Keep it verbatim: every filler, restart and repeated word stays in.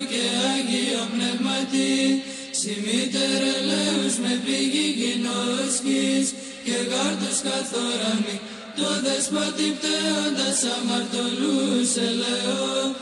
Αγίο Πνεύματι, σημύτερε λέους με πηγή γινώσκης και γάρτος καθοράνη, το δεσπότη πτέοντας αμαρτωλούς ελεώ.